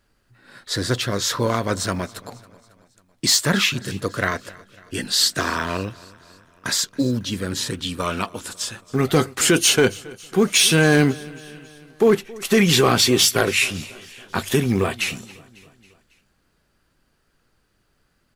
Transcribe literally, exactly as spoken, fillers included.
se začal schovávat za matku. I starší tentokrát jen stál a s údivem se díval na otce. No tak přece, pojď sem, pojď, který z vás je starší a který mladší?